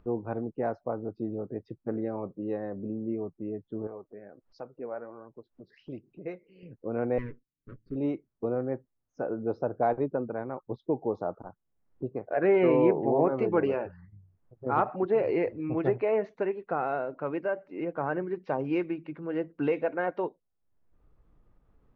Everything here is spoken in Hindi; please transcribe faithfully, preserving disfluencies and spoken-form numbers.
तो घर में के आसपास जो चीजें होती है, छिपकलियां होती है, बिल्ली होती है, चूहे होते हैं, सबके बारे में उन्होंने कुछ कुछ लिख के उन्होंने एक्चुअली उन्होंने स- जो सरकारी तंत्र है ना उसको कोसा था। ठीक है, अरे तो ये वो मैं बहुत ही बढ़िया भेजूंगा है। आप मुझे ये मुझे तुम्हें। क्या है, इस तरह की कहा- कविता, ये कहानी मुझे चाहिए भी, क्योंकि मुझे प्ले करना है तो